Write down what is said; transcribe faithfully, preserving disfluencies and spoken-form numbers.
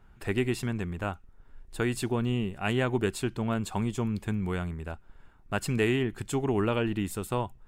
댁에 계시면 됩니다. 저희 직원이 아이하고 며칠 동안 정이 좀 든 모양입니다. 마침 내일 그쪽으로 올라갈 일이 있어서